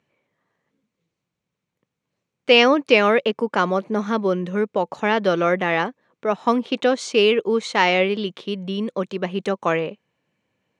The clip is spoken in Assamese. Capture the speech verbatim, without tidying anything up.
তেওঁ তেওঁৰ একো কামত নহা বন্ধুৰ পখৰা দলৰ দ্বাৰা প্ৰশংসিত শ্বেৰ ও শ্বায়াৰী লিখি দিন অতিবাহিত কৰে।